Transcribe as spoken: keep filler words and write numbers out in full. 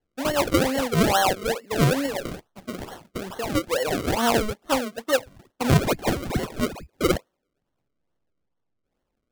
那个时候那个有有那个你这样觉得，然后他们不是他们